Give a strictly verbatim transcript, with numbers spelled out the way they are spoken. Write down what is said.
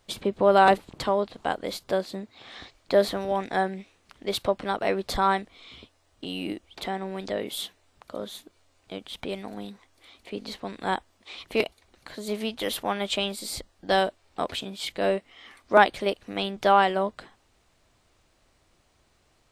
people that I've told about this doesn't doesn't want um this popping up every time you turn on Windows, because it would just be annoying if you just want that. If you because if you just want to change this, the options, just go right click main dialog,